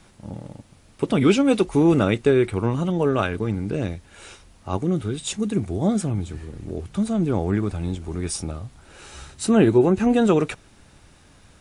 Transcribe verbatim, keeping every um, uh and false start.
어, 보통 요즘에도 그 나이대에 결혼을 하는 걸로 알고 있는데 아구는 도대체 친구들이 뭐 하는 사람이죠? 뭐 어떤 사람들이랑 어울리고 다니는지 모르겠으나 스물일곱은 평균적으로